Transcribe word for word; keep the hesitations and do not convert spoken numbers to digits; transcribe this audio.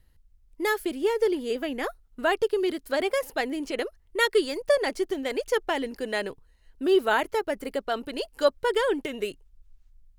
నా ఫిర్యాదులు ఏవైనా, వాటికి మీరు త్వరగా స్పందించడం నాకు ఎంతో నచ్చుతుందని చెప్పాలనుకున్నాను. మీ వార్తాపత్రిక పంపిణీ గొప్పగా ఉంటుంది.